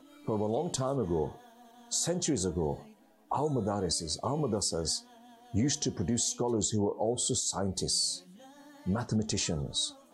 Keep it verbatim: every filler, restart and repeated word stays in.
from a long time ago, centuries ago, our madaris, our madrasas used to produce scholars who were also scientists, mathematicians,